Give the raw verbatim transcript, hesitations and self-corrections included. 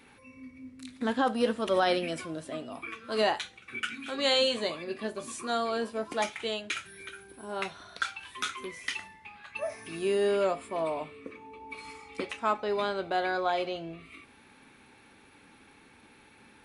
Look how beautiful the lighting is from this angle. Look at that. Amazing, because the snow is reflecting. Oh, it's beautiful. It's probably one of the better lighting